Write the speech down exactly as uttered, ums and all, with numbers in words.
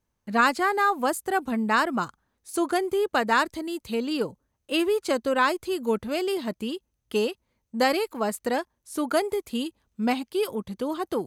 રાજાના વસ્ત્રભંડારમાં, સુગંધી પદાર્થની થેલીઓ, એવી ચતુરાઈથી ગોઠવેલી હતી, કે દરેક વસ્ત્ર સુગંધથી મહેકી ઊઠતું હતું.